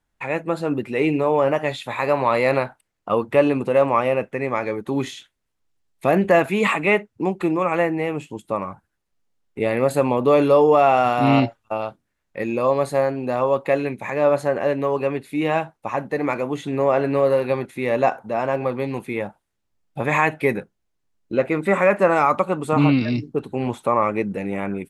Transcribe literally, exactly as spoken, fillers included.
حاجات مثلا بتلاقيه ان هو نكش في حاجه معينه، او اتكلم بطريقه معينه التاني ما عجبتوش. فانت في حاجات ممكن نقول عليها ان هي مش مصطنعه. يعني مثلا موضوع اللي هو امم. آه، اللي هو مثلا ده هو اتكلم في حاجه مثلا قال ان هو جامد فيها، فحد تاني ما عجبوش ان هو قال ان هو ده جامد فيها، لا ده انا اجمد منه فيها. ففي حاجات كده. لكن في حاجات انا اعتقد بصراحه ان هي امم. ممكن تكون مصطنعه جدا يعني.